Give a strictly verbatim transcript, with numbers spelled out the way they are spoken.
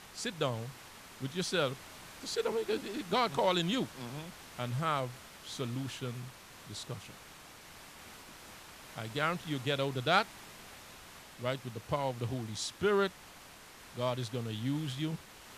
sit down with yourself, to sit down with God calling you, mm-hmm. and have solution discussion. I guarantee you get out of that, right, with the power of the Holy Spirit. God is going to use you